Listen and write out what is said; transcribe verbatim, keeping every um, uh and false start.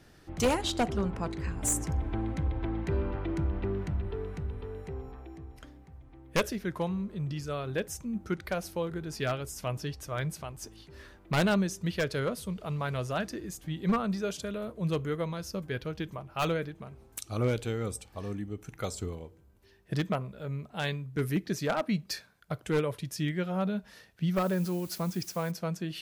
Der Stadtlohn-Podcast. Herzlich willkommen in dieser letzten Podcast-Folge des Jahres zweitausendzweiundzwanzig. Mein Name ist Michael Terhörs und an meiner Seite ist wie immer an dieser Stelle unser Bürgermeister Berthold Dittmann. Hallo Herr Dittmann. Hallo Herr Terhörs. Hallo liebe Podcast-Hörer. Herr Dittmann, ein bewegtes Jahr biegt aktuell auf die Zielgerade. Wie war denn so zweitausendzweiundzwanzig